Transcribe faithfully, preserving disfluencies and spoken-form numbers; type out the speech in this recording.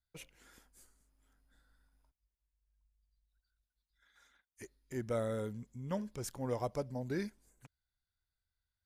Eh eh ben non, parce qu'on leur a pas demandé.